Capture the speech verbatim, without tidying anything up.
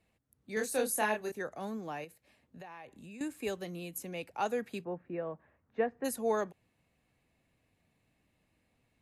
You're so sad with your own life that you feel the need to make other people feel just as horrible